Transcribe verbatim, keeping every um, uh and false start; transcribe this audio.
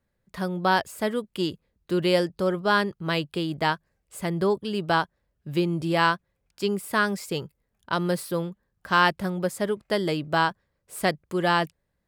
ꯊꯪꯕ ꯁꯔꯨꯛꯀꯤ ꯇꯨꯔꯦꯜ ꯇꯣꯔꯕꯥꯟ ꯃꯥꯏꯀꯩꯗ ꯁꯟꯗꯣꯛꯂꯤꯕ ꯕꯤꯟꯙ꯭ꯌꯥ ꯆꯤꯡꯁꯥꯡꯁꯤꯡ ꯑꯃꯁꯨꯡ ꯈꯥ ꯊꯪꯕ ꯁꯔꯨꯛꯇ ꯂꯩꯕ ꯁꯠꯄꯨꯔꯥ